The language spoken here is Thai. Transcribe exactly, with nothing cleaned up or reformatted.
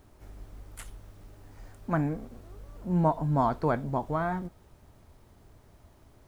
มันหมอหมอตรวจบอกว่า